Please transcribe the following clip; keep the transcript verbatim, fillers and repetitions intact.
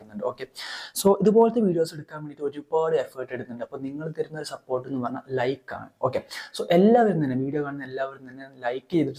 Okay, so the whole videos will come into a effort at the support in one like. Okay, so ella video like